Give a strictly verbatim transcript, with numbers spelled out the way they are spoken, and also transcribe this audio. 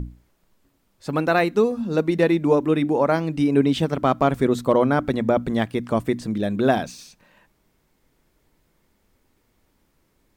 Sementara itu, lebih dari dua puluh ribu orang di Indonesia terpapar virus corona penyebab penyakit covid sembilan belas.